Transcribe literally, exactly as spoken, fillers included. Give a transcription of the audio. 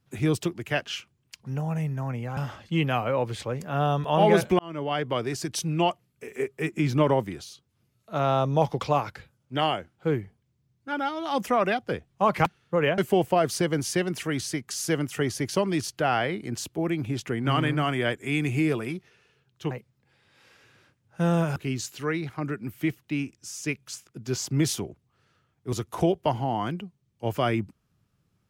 Heels took the catch? nineteen ninety-eight. You know, obviously. Um, I was go- blown away by this. It's not. It, it, he's not obvious. Uh, Michael Clark. No. Who? No, no. I'll throw it out there. Okay. Right, yeah. four five seven, seven three six, seven three six. On this day in sporting history, nineteen ninety-eight, mm. Ian Healy took Eight. Uh, his three hundred fifty-sixth dismissal. It was a caught behind of a